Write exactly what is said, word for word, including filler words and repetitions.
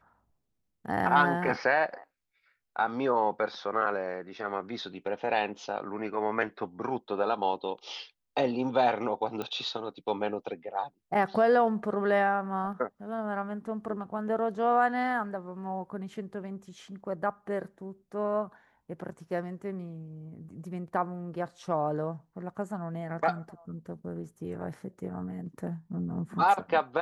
Anche Eh, se, a mio personale, diciamo, avviso di preferenza, l'unico momento brutto della moto è l'inverno quando ci sono tipo meno tre gradi. Eh, quello è un problema, quello è veramente un problema. Quando ero giovane andavamo con i centoventicinque dappertutto e praticamente mi diventavo un ghiacciolo. Quella cosa non era Ba- tanto, tanto positiva, effettivamente, non, non Barca funziona.